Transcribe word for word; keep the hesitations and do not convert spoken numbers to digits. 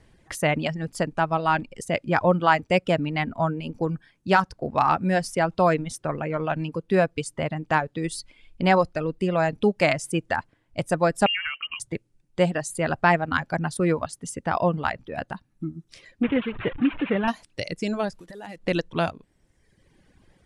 ja nyt sen tavallaan se, ja online-tekeminen on niin kuin jatkuvaa myös siellä toimistolla, jolla niin kuin työpisteiden täytyisi ja neuvottelutilojen tukea sitä, että sä voit tehdä siellä päivän aikana sujuvasti sitä online-työtä. Hmm. Miten sitten, mistä se lähtee? Et siinä vaiheessa, kun te lähdet, teille tulee